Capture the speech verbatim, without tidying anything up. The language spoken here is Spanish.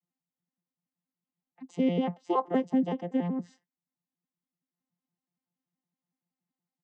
Sí, pues, aprovechar ya que tenemos.